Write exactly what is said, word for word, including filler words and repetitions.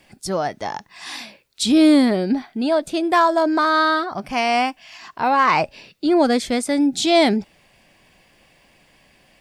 做的。Jim， 你有听到了吗 ？OK， All right， 英文的学生 Jim。